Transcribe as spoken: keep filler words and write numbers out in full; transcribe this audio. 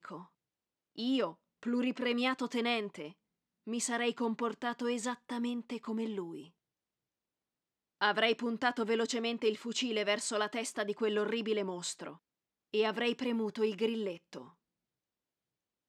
Ecco, io, pluripremiato tenente, mi sarei comportato esattamente come lui. Avrei puntato velocemente il fucile verso la testa di quell'orribile mostro e avrei premuto il grilletto.